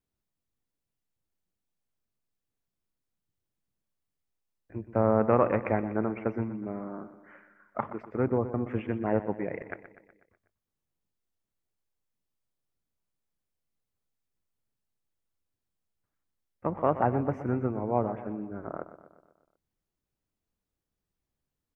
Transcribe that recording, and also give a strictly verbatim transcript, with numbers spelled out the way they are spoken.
انت ده رأيك يعني ان انا مش لازم آه، اخد استرويد واهتم في الجيم معايا طبيعي يعني؟ طب خلاص، عايزين بس ننزل مع بعض عشان